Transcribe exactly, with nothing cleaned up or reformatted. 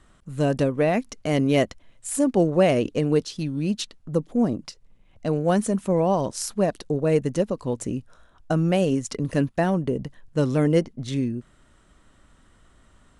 the direct and yet simple way in which he reached the point and once and for all swept away the difficulty amazed and confounded the learned Jew.